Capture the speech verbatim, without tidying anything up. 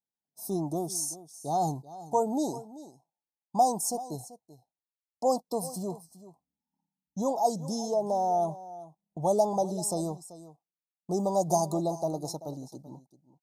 fingers. Yan. For me, mindset eh. Point of view. Yung idea na walang mali sa'yo. May mga gago lang talaga sa paligid mo.